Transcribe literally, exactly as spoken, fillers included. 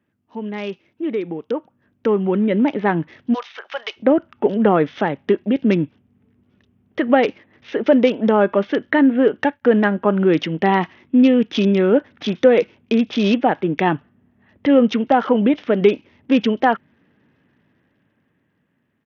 Hôm nay, như để bổ túc, tôi muốn nhấn mạnh rằng một sự phân định tốt cũng đòi phải tự biết mình. Thực vậy, sự phân định đòi có sự can dự các cơ năng con người chúng ta như trí nhớ, trí tuệ, ý chí và tình cảm. Thường chúng ta không biết phân định vì chúng ta